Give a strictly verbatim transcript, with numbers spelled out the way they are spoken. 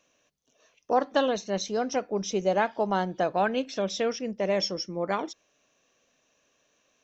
Porta les nacions a considerar com a antagònics els seus interessos morals i econòmics.